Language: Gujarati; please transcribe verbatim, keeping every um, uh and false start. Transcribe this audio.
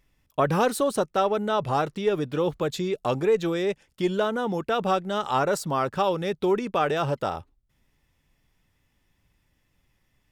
અઢારસો સત્તાવનના ભારતીય વિદ્રોહ પછી અંગ્રેજોએ કિલ્લાના મોટાભાગના આરસ માળખાઓને તોડી પાડ્યા હતા.